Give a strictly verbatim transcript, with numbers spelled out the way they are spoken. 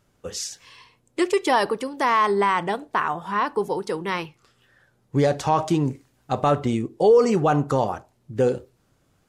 us. Đức Chúa Trời của chúng ta là đấng tạo hóa của vũ trụ này. We are talking about the only one God, the